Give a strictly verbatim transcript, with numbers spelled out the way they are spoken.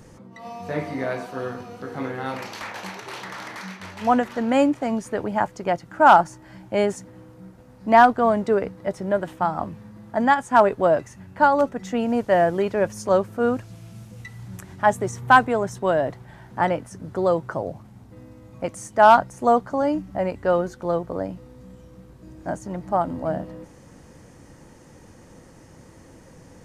Thank you guys for, for coming out. One of the main things that we have to get across is now go and do it at another farm. And that's how it works. Carlo Petrini, the leader of Slow Food, has this fabulous word, and it's glocal. It starts locally and it goes globally. That's an important word.